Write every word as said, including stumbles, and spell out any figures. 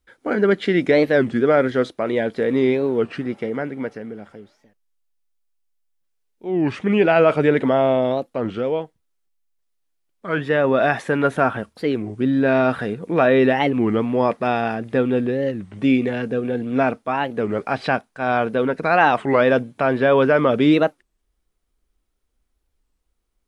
المهم دابا هادشي اللي كاين فهمتو. دابا نرجعو لاسبانيا عاوتاني، وهادشي اللي كاين ما عندك ما تعمل اخاي أستاذ. وشمن هي العلاقه ديالك مع طنجاوه؟ طنجاوه احسن ناس اخي، اقسم بالله اخي، والله الا علمونا المواطا، داونا المدينه، داونا المنار باك، داونا الاشقر، داونا كتعرف والله الا طنجاوه زعما بيبط.